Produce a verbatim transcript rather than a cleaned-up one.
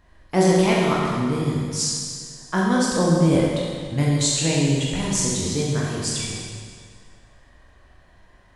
As I cannot condense, I must omit many strange passages in my history.